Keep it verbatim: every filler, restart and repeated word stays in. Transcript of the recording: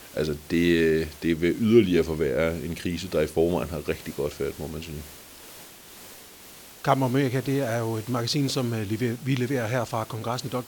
Altså, det, det vil yderligere forværre en krise, der i forvejen har rigtig godt fat, må man sige. Kamp om Amerika, det er jo et magasin, som vi leverer her fra kongressen i